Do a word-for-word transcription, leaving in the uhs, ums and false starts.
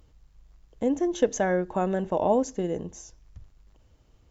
Internships are a requirement for all students